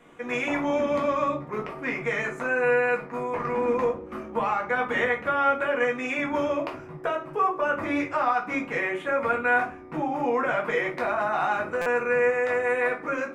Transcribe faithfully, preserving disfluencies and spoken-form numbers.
ನೀವು ಪೃಥ್ವಿಗೆ ಸದ್ಗುರು ವಾಗಬೇಕಾದರೆ ನೀವು ತತ್ವಪತಿ ಆದಿಕೇಶವನ ಕೂಡಬೇಕಾದರೆ